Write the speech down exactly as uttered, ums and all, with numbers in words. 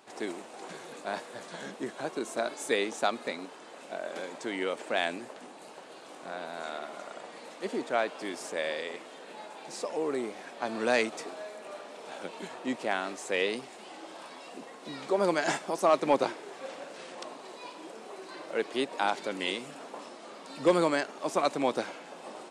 to uh, you have to say something uh, to your friend. Uh, if you try to say, sorry, I'm late, you can say, ごめんごめん、遅なってもうた。Repeat after me. ごめんごめん、遅なってもうた。